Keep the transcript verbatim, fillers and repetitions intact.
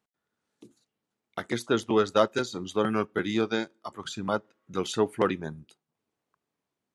Aquestes dues dates ens donen el període aproximat del seu floriment.